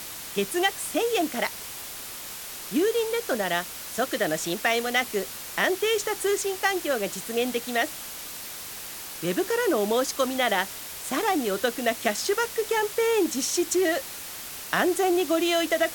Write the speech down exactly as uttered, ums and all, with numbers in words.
月額せんえんから。ユーリンネットなら速度の心配もなく安定した通信環境が実現できます。ウェブからのお申し込みならさらにお得なキャッシュバックキャンペーン実施中。安全にご利用いただく